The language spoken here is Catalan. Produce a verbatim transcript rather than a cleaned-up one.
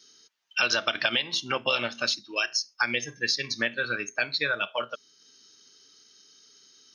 Els aparcaments no poden estar situats a més de tres-cents metres de distància de la porta.